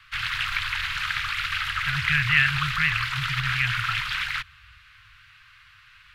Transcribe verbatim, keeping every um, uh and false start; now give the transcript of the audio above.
That was good. Yeah, it was great. I hope you can do it again. Goodbye.